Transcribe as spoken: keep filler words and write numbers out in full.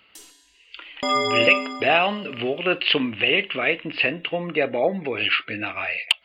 Blackburn wurde zum weltweiten Zentrum der Baumwollspinnerei.